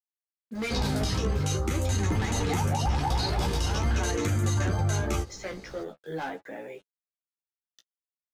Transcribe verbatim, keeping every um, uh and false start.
Located original archives of the Belfast Central Library.